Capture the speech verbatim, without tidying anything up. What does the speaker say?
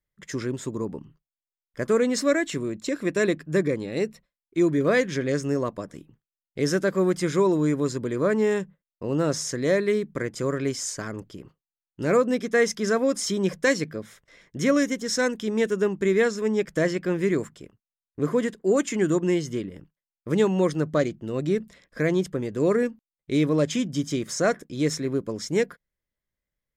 к чужим сугробам. Которые не сворачивают, тех Виталик догоняет и убивает железной лопатой. Из-за такого тяжелого его заболевания у нас с Лялей протерлись санки. Народный китайский завод синих тазиков делает эти санки методом привязывания к тазикам веревки. Выходит очень удобное изделие. В нем можно парить ноги, хранить помидоры и волочить детей в сад, если выпал снег,